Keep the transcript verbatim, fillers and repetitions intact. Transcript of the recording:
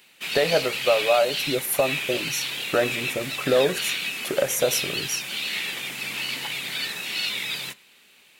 They have a variety of fun things, ranging from clothes to accessories.